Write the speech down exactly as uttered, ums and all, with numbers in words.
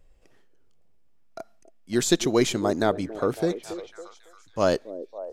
your situation might not be perfect, but